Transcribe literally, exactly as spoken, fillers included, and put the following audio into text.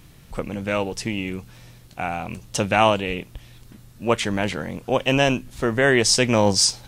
equipment available to you um, to validate what you're measuring. And then for various signals,